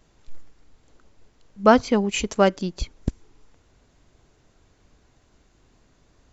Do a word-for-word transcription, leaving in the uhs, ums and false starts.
батя учит водить